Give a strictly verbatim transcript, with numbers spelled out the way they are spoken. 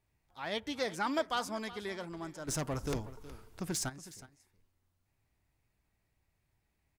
I I T के exam में पास होने के लिए अगर हनुमान चालीसा पढ़ते हो तो फिर साइंस